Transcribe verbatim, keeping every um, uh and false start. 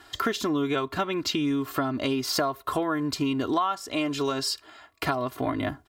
Christian Lugo coming to you from a self-quarantined Los Angeles, California.